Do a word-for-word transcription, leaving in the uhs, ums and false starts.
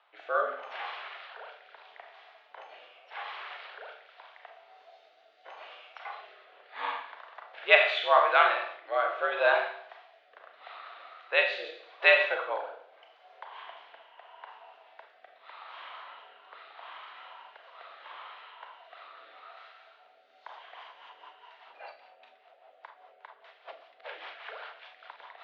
First. Yes, right, we've done it. Right, through there. This is difficult.